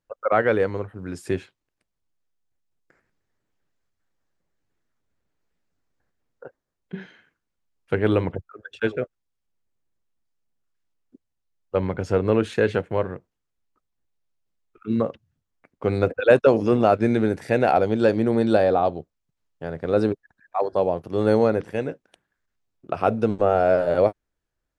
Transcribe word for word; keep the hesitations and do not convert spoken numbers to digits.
العجل يا اما نروح البلاي ستيشن. فاكر لما كسرنا الشاشه؟ لما كسرنا له الشاشه في مره. كنا كنا ثلاثه وفضلنا قاعدين بنتخانق على مين اللي مين ومين اللي هيلعبوا. يعني كان لازم يلعبوا طبعا، فضلنا يوم نتخانق لحد ما واحد